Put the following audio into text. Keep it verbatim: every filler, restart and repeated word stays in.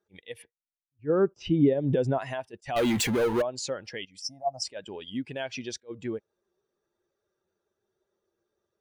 If your T M does not have to tell you to go run certain trades, you see it on the schedule, you can actually just go do it.